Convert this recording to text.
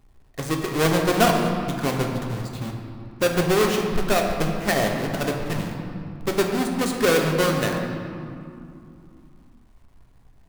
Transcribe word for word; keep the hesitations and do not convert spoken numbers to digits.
as if it wasn't enough, he grumbled between his teeth, that the boy should pick up the peg without a penny, but the goose must go and burn that.